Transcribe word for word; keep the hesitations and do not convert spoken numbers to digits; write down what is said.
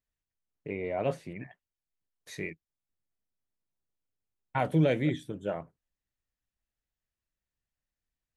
E alla fine, sì. Ah, tu l'hai visto già.